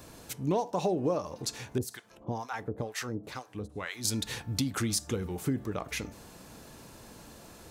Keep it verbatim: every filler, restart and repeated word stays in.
Not the whole world. This could harm agriculture in countless ways and decrease global food production.